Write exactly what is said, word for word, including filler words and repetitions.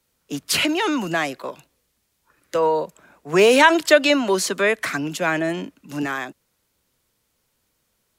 이 체면 문화이고 또 외향적인 모습을 강조하는 문화.